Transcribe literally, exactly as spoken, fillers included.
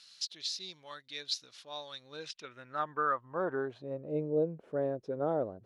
Mister Seymour gives the following list of the number of murders in England, France, and Ireland.